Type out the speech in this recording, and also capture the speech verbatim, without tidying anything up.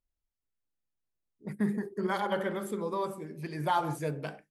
لا انا كان نفس الموضوع بس في الاذاعه بالذات بقى.